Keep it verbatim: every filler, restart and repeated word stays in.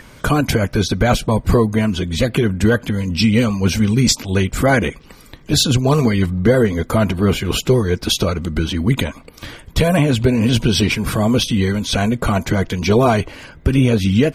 contract as the basketball program's executive director and G M was released late Friday. This is one way of burying a controversial story at the start of a busy weekend. Tanner has been in his position for almost a year and signed a contract in July, but he has yet